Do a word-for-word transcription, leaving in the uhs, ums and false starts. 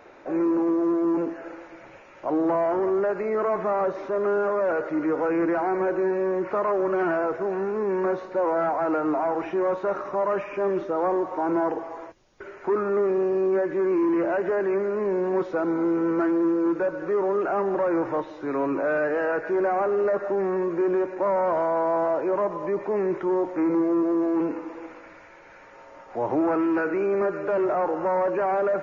الله الذي رفع السماوات بغير عمد ترونها ثم استوى على العرش وسخر الشمس والقمر كل يجري لأجل مسمى يدبر الأمر يفصل الآيات لعلكم بلقاء ربكم توقنون وهو الذي مد الأرض وجعل